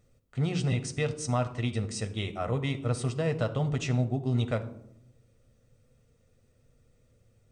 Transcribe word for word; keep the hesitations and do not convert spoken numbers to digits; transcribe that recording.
Книжный эксперт Smart Reading Сергей Аробий рассуждает о том, почему Google никак